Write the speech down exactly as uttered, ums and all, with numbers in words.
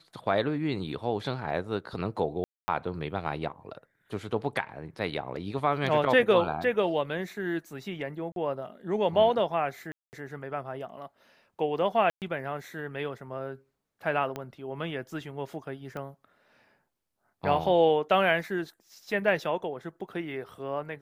怀了孕以后生孩子，可能狗狗啊都没办法养了，就是都不敢再养了。一个方面是照顾过来、哦、这个这个我们是仔细研究过的。如果猫的话是、嗯、是是没办法养了，狗的话基本上是没有什么太大的问题。我们也咨询过妇科医生，然后当然是现在小狗是不可以和那